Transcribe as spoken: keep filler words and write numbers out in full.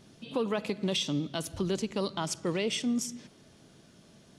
equal recognition as political aspirations